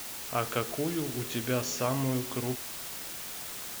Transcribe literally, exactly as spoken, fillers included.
а какую у тебя самую крупную